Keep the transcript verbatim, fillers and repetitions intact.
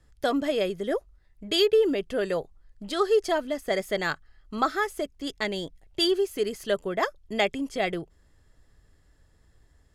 తొంభై ఐదులో, డీడీ మెట్రోలో జూహీ చావ్లా సరసన మహాశక్తి అనే టీవీ సిరీస్లో కూడా నటించాడు.